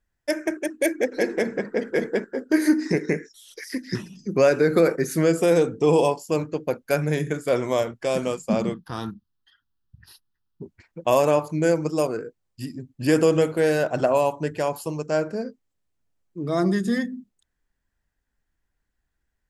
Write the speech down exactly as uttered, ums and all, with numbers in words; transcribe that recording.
वह देखो, इसमें से दो ऑप्शन तो पक्का नहीं है, सलमान खान और शाहरुख खान। और आपने मतलब ये ये दोनों के अलावा आपने क्या ऑप्शन बताए थे? गांधी जी।